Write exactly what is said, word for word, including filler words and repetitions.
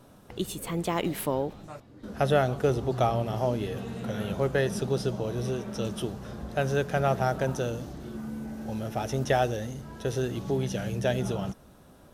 一起参加浴佛。他虽然个子不高，然后也可能也会被师姑师伯就是遮住，但是看到他跟着我们法亲家人，就是一步一脚印这样一直往